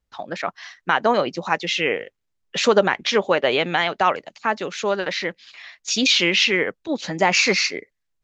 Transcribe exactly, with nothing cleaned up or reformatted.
同的时候，马东有一句话就是说的蛮智慧的，也蛮有道理的。他就说的是，其实是不存在事实，